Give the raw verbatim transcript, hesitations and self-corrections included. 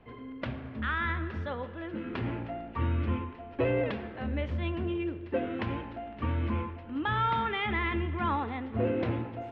I'm so blue, missing you, moaning and groaning.